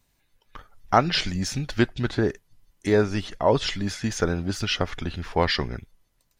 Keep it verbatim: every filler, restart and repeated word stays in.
Anschließend widmete er sich ausschließlich seinen wissenschaftlichen Forschungen.